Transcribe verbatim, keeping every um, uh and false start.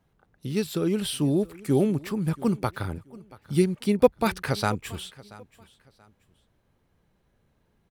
یہ زٲویُل سوپ کیوٚم چھ مےٚ کُن پکان، ییٚمہ کنۍ بہٕ پتھ كھسان چھُس۔